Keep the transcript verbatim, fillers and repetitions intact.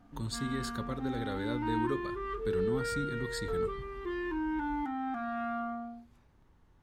consigue escapar de la gravedad de Europa, pero no así el oxígeno.